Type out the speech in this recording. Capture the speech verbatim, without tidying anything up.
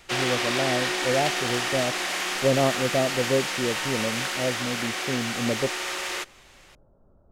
who was alive or after his death, were not without the virtue of healing, as may be seen in the book